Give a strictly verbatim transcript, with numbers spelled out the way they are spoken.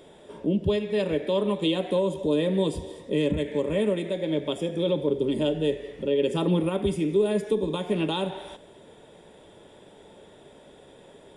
Un puente de retorno que ya todos podemos eh, recorrer. Ahorita que me pasé tuve la oportunidad de regresar muy rápido y sin duda esto pues va a generar